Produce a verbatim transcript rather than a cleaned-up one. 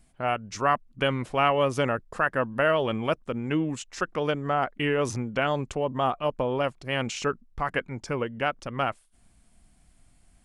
I'd drop them flowers in a cracker barrel and let the news trickle in my ears and down toward my upper left-hand shirt pocket until it got to my